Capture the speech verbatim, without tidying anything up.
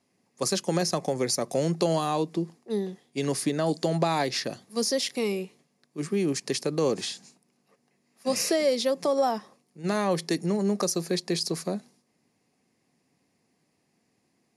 Vocês começam a conversar com um tom alto hum. e no final o tom baixa. Vocês quem? Os os testadores. Vocês, eu tô lá. Não, te... nunca sofreste teste de sofá?